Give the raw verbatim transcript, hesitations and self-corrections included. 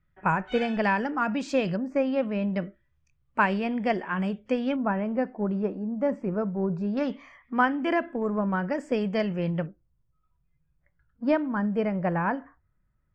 பாத்திரங்களாலும் அபிஷேகம் செய்ய வேண்டும். பயன்கள் அனைத்தையும் வழங்கக்கூடிய இந்த சிவபூஜையை மந்திரபூர்வமாக செய்தல் வேண்டும். எம் மந்திரங்களால்